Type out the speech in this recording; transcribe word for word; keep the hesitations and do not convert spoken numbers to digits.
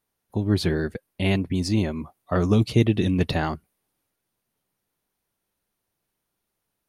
Reserve and museum are located in the town.